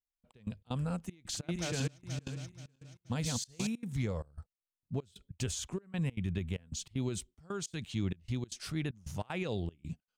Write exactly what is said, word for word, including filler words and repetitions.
I'm not the exception. My Savior was discriminated against. He was persecuted. He was treated vilely